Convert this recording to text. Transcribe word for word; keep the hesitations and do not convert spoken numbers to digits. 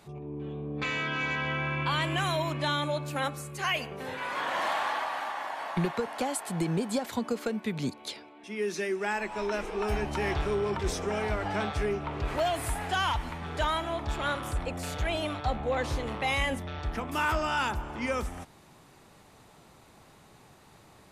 I know Donald Trump's type. Le podcast des médias francophones publics. She is a radical left lunatic who will destroy our country. We'll stop Donald Trump's extreme abortion bans. Kamala, you